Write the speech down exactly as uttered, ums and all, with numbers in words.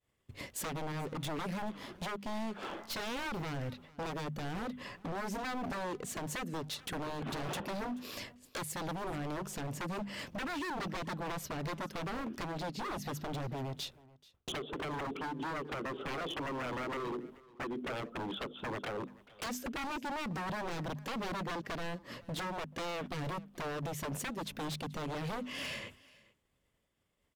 ਸਾਡੇ ਨਾਲ ਜੁੜੇ ਹਨ ਜੋ ਕਿ ਚਾਰ ਵਾਰ ਲਗਾਤਾਰ ਨਿਊਜ਼ੀਲੈਂਡ ਦੇ ਸੰਸਦ ਵਿੱਚ ਚੁਣੇ ਜਾ ਚੁੱਕੇ ਹਨ। ਇਸ ਵੇਲੇ ਵੀ ਮਾਨਯੋਗ ਸੰਸਦ ਹਨ। ਬੜਾ ਹੀ ਨਿੱਘਾ ਤੇ ਗੂੜਾ ਸਵਾਗਤ ਹੈ ਤੁਹਾਡਾ Kamaljit G S B S Punjabi ਵਿੱਚ। ਸਤਿ ਸ਼੍ਰੀ ਅਕਾਲ ਮਨਪ੍ਰੀਤ ਜੀ, ਤੁਹਾਡਾ ਸਾਰਾ ਸੁਣਨ ਵਾਲਿਆਂ ਨੂੰ ਮੇਰੀ ਤਰਫ ਤੋਂ ਸਤਿ ਸ਼੍ਰੀ ਅਕਾਲ। ਇਸ ਤੋਂ ਪਹਿਲਾਂ ਕਿ ਮੈਂ ਦੋਹਰੀ ਨਾਗਰਿਕਤਾ ਬਾਰੇ ਗੱਲ ਕਰਾਂ ਜੋ ਮਤਾ ਭਾਰਤ ਦੀ ਸੰਸਦ ਵਿੱਚ ਪੇਸ਼ ਕੀਤਾ ਗਿਆ ਹੈ,